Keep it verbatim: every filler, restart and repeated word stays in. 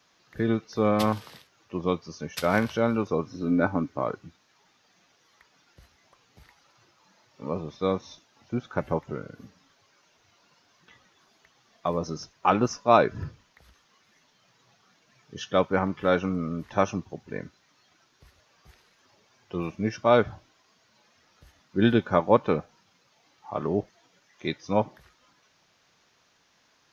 Pilze. Du sollst es nicht dahin stellen, du sollst es in der Hand behalten. Was ist das? Süßkartoffeln. Aber es ist alles reif. Ich glaube, wir haben gleich ein Taschenproblem. Das ist nicht reif. Wilde Karotte. Hallo? Geht's noch?